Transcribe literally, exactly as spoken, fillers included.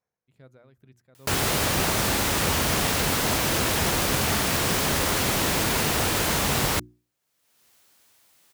Vychádza elektrická doba.